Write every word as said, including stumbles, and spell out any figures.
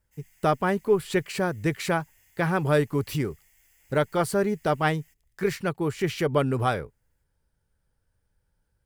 तपाईँको शिक्षा दीक्षा कहाँ भएको थियो र कसरी तपाईँ कृष्णको शिष्य बन्नुभयो?